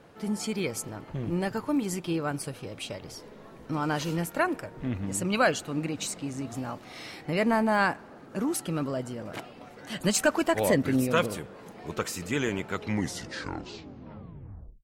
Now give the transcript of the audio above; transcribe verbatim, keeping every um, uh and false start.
Интересно, mm. на каком языке Иван с Софьей общались? Ну, она же иностранка. Mm-hmm. Я сомневаюсь, что он греческий язык знал. Наверное, она русским овладела. Значит, какой-то акцент О, у нее был. Представьте, вот так сидели они, как мы сейчас.